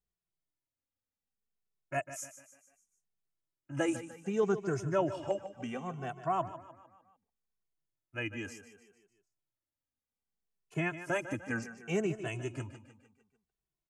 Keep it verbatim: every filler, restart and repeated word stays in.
that they feel that there's no hope beyond that problem. They just can't think that there's anything that can